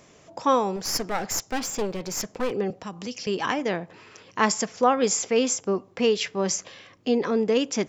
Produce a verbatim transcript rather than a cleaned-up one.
qualms about expressing their disappointment publicly either, as the florist's Facebook page was inundated